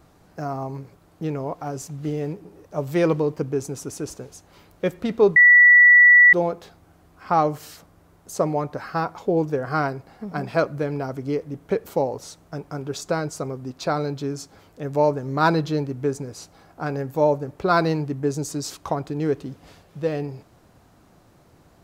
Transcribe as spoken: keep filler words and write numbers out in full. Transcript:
um, you know, as being available to business assistance. If people don't have someone to ha hold their hand mm-hmm. and help them navigate the pitfalls and understand some of the challenges involved in managing the business and involved in planning the business's continuity, then